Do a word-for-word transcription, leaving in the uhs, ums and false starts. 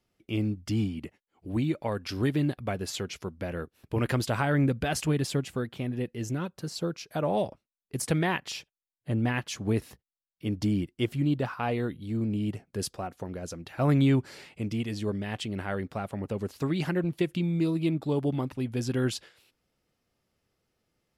Indeed. We are driven by the search for better. But when it comes to hiring, the best way to search for a candidate is not to search at all. It's to match and match with Indeed. If you need to hire, you need this platform, guys. I'm telling you, Indeed is your matching and hiring platform with over three hundred fifty million global monthly visitors.